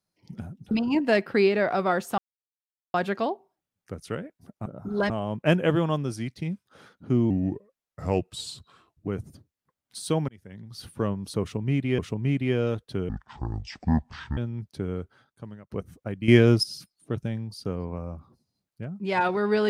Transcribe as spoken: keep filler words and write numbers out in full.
Me, the creator of our song, Logical. That's right. Uh, um, and everyone on the Z team who helps with so many things, from social media, social media to transcription to coming up with ideas for things. So, uh, yeah. Yeah, we're really